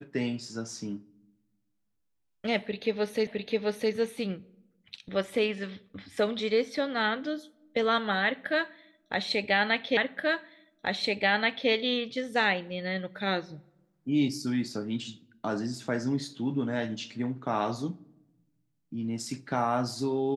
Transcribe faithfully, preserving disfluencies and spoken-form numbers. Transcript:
pertences, assim. É, porque vocês, porque vocês, assim, vocês são direcionados pela marca a chegar naquele, marca a chegar naquele design, né, no caso. Isso, isso. A gente, às vezes, faz um estudo, né? A gente cria um caso e, nesse caso,